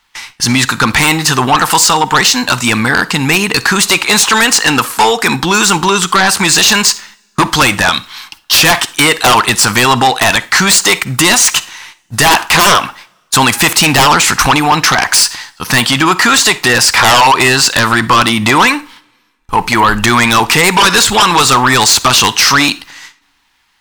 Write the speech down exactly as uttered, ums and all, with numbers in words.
is a musical companion to the wonderful celebration of the American-made acoustic instruments and the folk and blues and bluegrass musicians who played them. Check it out. It's available at acoustic disc dot com. It's only fifteen dollars for twenty-one tracks. So thank you to Acoustic Disc. How is everybody doing? Hope you are doing okay. Boy, this one was a real special treat.